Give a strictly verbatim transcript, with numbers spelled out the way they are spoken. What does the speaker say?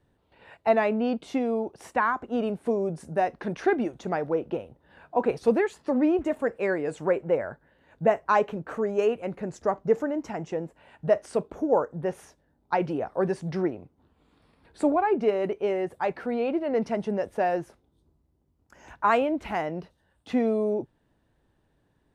And I need to stop eating foods that contribute to my weight gain. Okay, so there's three different areas right there that I can create and construct different intentions that support this idea or this dream. So what I did is I created an intention that says, I intend to